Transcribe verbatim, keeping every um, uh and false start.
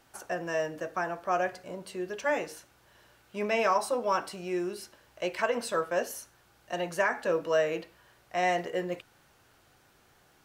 and then the final product into the trays. You may also want to use a cutting surface, an X-Acto blade, and in the